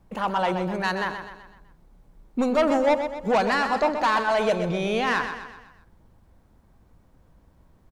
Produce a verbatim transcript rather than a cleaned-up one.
ทำอะไรมึงทั้งนั้นน่ะมึงก็รู้ว่าหัวหน้าเขาต้องการอะไรอย่างนี้